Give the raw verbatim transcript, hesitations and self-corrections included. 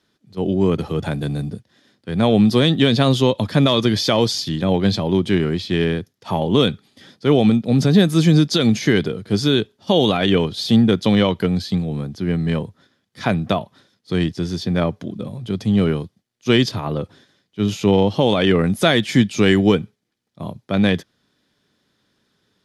说乌俄的和谈等等等。对，那我们昨天有点像是说哦，看到了这个消息，然后我跟小鹿就有一些讨论，所以我们我们呈现的资讯是正确的，可是后来有新的重要更新，我们这边没有看到，所以这是现在要补的哦。就听友有追查了，就是说后来有人再去追问啊 ，Bannett